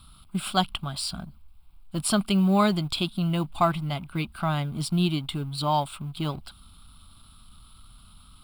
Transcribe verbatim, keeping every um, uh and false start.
Reflect, my son, that something more than taking no part in that great crime is needed to absolve from guilt.